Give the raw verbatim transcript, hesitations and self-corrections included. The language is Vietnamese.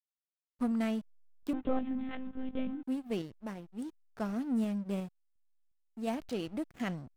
Hôm nay, chúng tôi hân hạnh gửi đến quý vị bài viết có nhan đề Giá trị đức hạnh